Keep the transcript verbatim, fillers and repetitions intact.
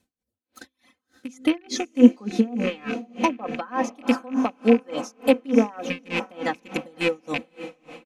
Πιστεύεις ότι η οικογένεια, ο μπαμπάς και τυχόν παππούδες επηρεάζουν τη μητέρα αυτή την περίοδο?